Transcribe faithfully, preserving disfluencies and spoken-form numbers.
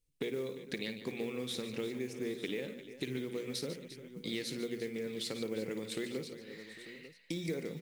pero tenían como unos androides de pelea, que es lo que pueden usar, y eso es lo que terminan usando para reconstruirlos. Y claro,